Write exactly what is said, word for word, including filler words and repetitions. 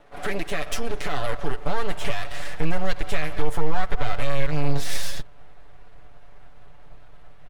Bring the cat to the collar, put it on the cat, and then let the cat go for a walkabout. And